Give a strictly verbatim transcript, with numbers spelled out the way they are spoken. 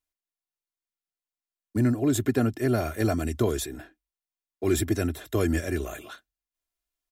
Minun olisi pitänyt elää elämäni toisin. Olisi pitänyt toimia eri lailla.